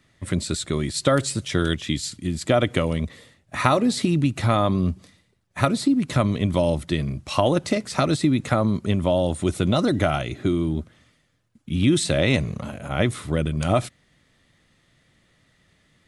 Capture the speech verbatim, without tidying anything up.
Francisco. He starts the church. He's he's got it going. How does he become? How does he become involved in politics? How does he become involved with another guy who you say, and I've read enough,